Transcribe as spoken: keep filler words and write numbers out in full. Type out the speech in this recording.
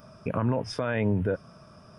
I'm not saying that